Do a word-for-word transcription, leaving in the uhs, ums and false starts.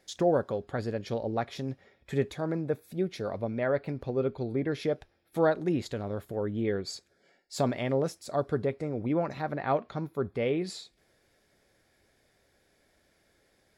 historical presidential election to determine the future of American political leadership for at least another four years. Some analysts are predicting we won't have an outcome for days,